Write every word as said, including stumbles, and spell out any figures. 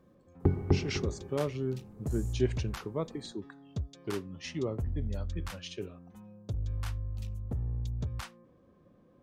Przyszła z plaży w dziewczynkowatej sukni, którą nosiła, gdy miała piętnaście lat.